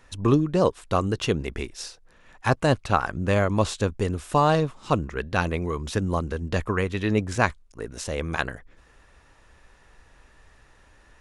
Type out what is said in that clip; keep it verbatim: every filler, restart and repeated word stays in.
Blue Delft on the chimney-piece. At that time there must have been five hundred dining rooms in London decorated in exactly the same manner.